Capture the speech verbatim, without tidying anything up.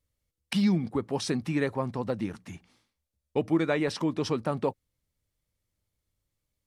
Chiunque può sentire quanto ho da dirti. Oppure dai ascolto soltanto